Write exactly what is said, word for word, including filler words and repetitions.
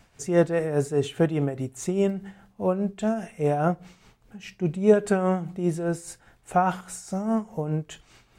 interessierte er sich für die Medizin und er studierte dieses Fachs und